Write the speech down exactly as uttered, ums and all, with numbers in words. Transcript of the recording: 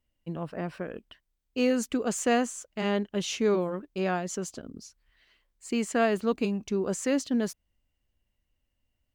of effort is to assess and assure A I systems. CISA is looking to assist and assist